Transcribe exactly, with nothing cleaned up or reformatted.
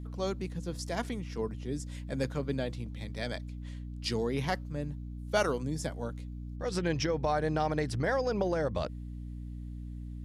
workload because of staffing shortages and the COVID nineteen pandemic. Jory Heckman, Federal News Network. President Joe Biden nominates Marilyn Malerba